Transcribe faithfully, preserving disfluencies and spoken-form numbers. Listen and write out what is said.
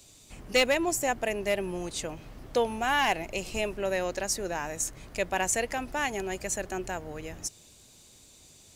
Debemos de aprender mucho, tomar ejemplo de otras ciudades, que para hacer campaña no hay que hacer tanta bulla.